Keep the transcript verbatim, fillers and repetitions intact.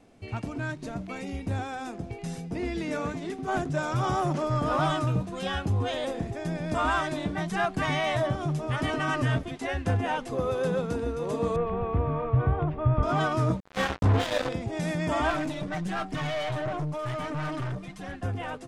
Hakuna cha faida niliyoipata oh ndugu yangu wewe oh nimechoka na ninaona vitendo vyako oh nimechoka na ninaona vitendo vyako